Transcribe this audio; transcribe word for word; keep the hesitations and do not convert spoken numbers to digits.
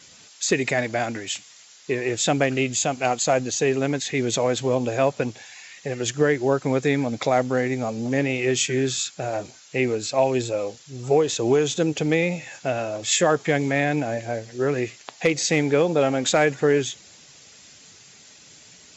city-county boundaries. If somebody needs something outside the city limits, he was always willing to help, and, and it was great working with him on collaborating on many issues. Uh, he was always a voice of wisdom to me, a sharp young man. I, I really hate to see him go, but I'm excited for his